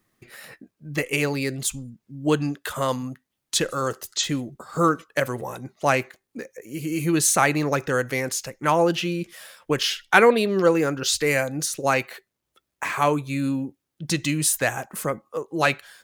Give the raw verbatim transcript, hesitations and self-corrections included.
the aliens wouldn't come to Earth to hurt everyone. Like, he, he was citing like their advanced technology, which I don't even really understand, like how you deduce that from, like,